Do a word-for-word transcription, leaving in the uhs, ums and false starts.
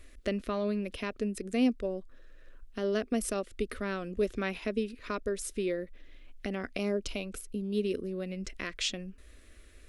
Then, following the captain's example, I let myself be crowned with my heavy copper sphere, and our air tanks immediately went into action.